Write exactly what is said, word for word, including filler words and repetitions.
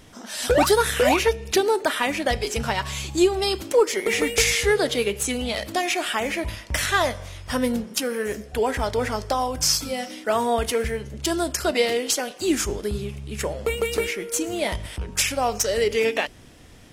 我觉得还是真的还是在北京烤鸭，因为不只是吃的这个经验，但是还是看他们就是多少多少刀切，然后就是真的特别像艺术的一一种就是经验，吃到嘴里这个感觉。